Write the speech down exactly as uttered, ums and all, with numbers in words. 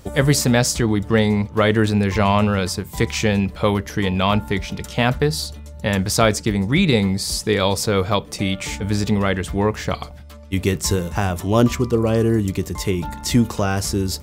Every semester we bring writers in the genres of fiction, poetry, and nonfiction to campus. And besides giving readings, they also help teach a visiting writers workshop. You get to have lunch with the writer, you get to take two classes.